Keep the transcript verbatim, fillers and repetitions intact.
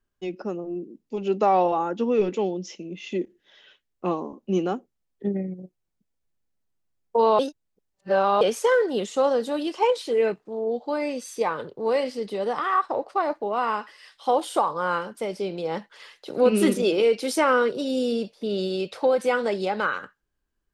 你可能不知道啊，就会有这种情绪。嗯，你呢？嗯，我觉得也像你说的，就一开始也不会想，我也是觉得啊，好快活啊，好爽啊，在这面，就我自嗯己就像一匹脱缰的野马，